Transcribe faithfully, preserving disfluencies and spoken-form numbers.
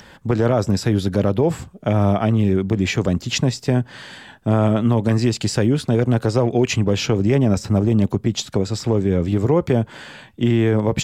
Были разные союзы городов, они были еще в античности, но Ганзейский союз, наверное, оказал очень большое влияние на становление купеческого сословия в Европе. И вообще